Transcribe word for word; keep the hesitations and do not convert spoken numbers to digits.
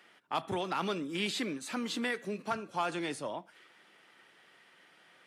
앞으로 남은 이심, 삼심의 공판 과정에서